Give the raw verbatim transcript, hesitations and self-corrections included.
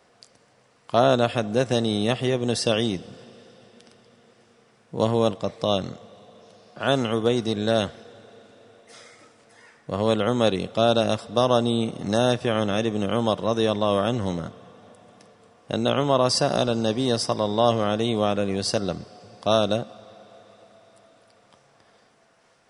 قال حدثني يحيى بن سعيد وهو القطان عن عبيد الله وهو العمري قال أخبرني نافع عن ابن عمر رضي الله عنهما أن عمر سأل النبي صلى الله عليه وعلى آله وسلم قال